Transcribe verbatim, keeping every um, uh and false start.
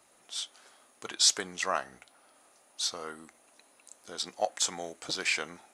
but it spins round. So there's an optimal position